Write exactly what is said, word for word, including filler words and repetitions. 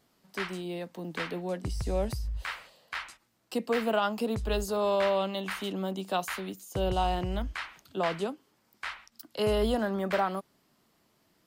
di appunto The World is Yours, che poi verrà anche ripreso nel film di Kassovitz, La Haine, l'odio. E io nel mio brano